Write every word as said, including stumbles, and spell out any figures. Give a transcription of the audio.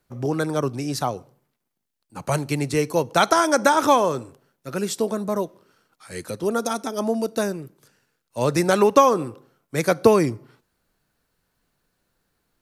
Bunan nga rod ni Isaw. Napan kini Jacob, tatang at dakon. Nagalistukan barok. Ay kato na tatang amumutan. O di naluton. May katoy.